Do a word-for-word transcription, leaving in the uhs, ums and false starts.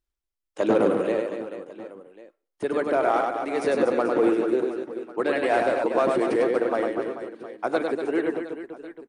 தலைவர் அவர்களே, திருவட்டார ஆதிகேச பெருமாள் கோயிலுக்கு உடனடியாக கும்பாபிஷேகம் செய்யப்படுமா என்று அதற்கு திருடு